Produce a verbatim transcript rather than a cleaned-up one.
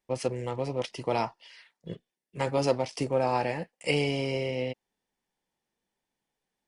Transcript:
cosa- una cosa particolare, una cosa particolare